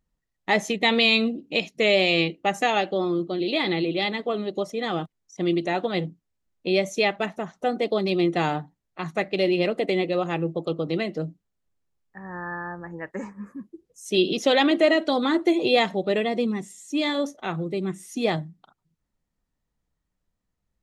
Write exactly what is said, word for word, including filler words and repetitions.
Así también este, pasaba con, con Liliana. Liliana cuando me cocinaba, se me invitaba a comer. Ella hacía pasta bastante condimentada, hasta que le dijeron que tenía que bajarle un poco el condimento. Ah, imagínate. Sí, y solamente era tomate y ajo, pero era demasiados ajos, demasiado.